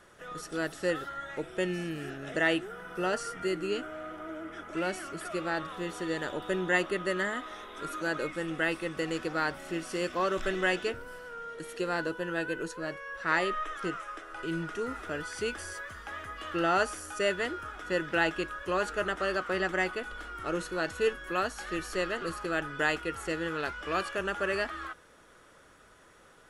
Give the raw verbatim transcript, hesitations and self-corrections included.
उसके बाद फिर ओपन ब्राइट प्लस दे दिए, प्लस उसके बाद फिर से देना ओपन ब्रैकेट देना है। उसके बाद ओपन ब्रैकेट देने के बाद फिर से एक और ओपन ब्रैकेट, उसके बाद ओपन ब्रैकेट, उसके बाद फाइव, फिर इंटू फिर सिक्स प्लस सेवन, फिर ब्रैकेट क्लोज करना पड़ेगा पहला ब्रैकेट, और उसके बाद फिर प्लस फिर सेवन, उसके बाद ब्रैकेट सेवन वाला क्लोज करना पड़ेगा।